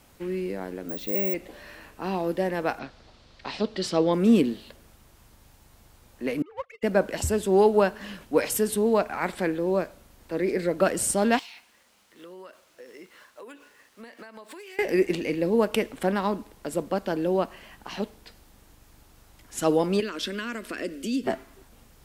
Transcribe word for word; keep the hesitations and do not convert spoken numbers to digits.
وعلى مشاهد اقعد انا بقى احط صواميل، لان كتابه باحساسه هو واحساسه هو، عارفه اللي هو طريق الرجاء الصالح اللي هو اقول ما ما فيها اللي هو كده، فانا اقعد اظبطها اللي هو احط صواميل عشان اعرف اديها.